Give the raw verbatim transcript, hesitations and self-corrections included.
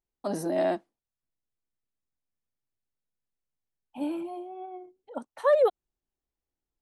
そうですね。へえ。あ、タイは